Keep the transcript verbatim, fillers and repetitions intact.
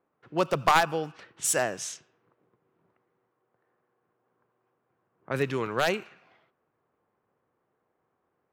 what the Bible says. Are they doing right?